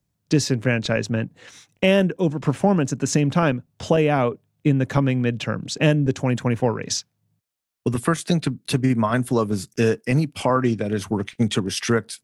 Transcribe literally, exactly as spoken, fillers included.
disenfranchisement and overperformance at the same time play out in the coming midterms and the twenty twenty-four race? Well, the first thing to, to be mindful of is uh, any party that is working to restrict